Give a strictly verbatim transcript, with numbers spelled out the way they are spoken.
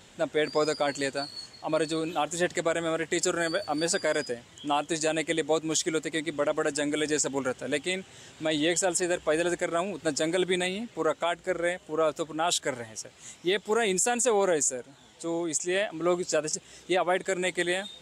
ना पेड़ पौधा काट लिया था। हमारे जो नॉर्थ ईस्ट के बारे में हमारे टीचरों ने हमेशा कह रहे थे नॉर्थ ईस्ट जाने के लिए बहुत मुश्किल होती है क्योंकि बड़ा बड़ा जंगल है जैसा बोल रहा था। लेकिन मैं एक साल से इधर पैदल कर रहा हूँ, उतना जंगल भी नहीं है, पूरा काट कर रहे हैं, पूरा तो नाश कर रहे हैं सर। ये पूरा इंसान से हो रहा है सर, तो इसलिए हम लोग ज़्यादा से ये अवॉइड करने के लिए